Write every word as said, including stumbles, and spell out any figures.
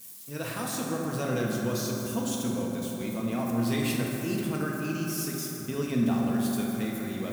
Yeah, the House of Representatives was supposed to vote this week on the authorization of eight hundred eighty-six billion dollars to pay for the U S